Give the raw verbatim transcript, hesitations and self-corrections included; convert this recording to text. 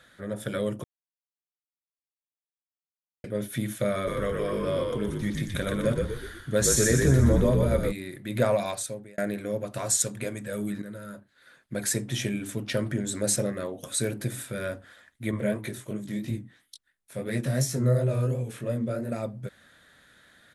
انا في الاول كنت بلعب فيفا كول اوف ديوتي الكلام ده. بس لقيت ان الموضوع بقى بي... بيجي على اعصابي، يعني اللي هو بتعصب جامد قوي ان انا ما كسبتش الفوت شامبيونز مثلا، او خسرت في جيم رانك في كول اوف ديوتي. فبقيت احس ان انا لا اروح اوف لاين بقى نلعب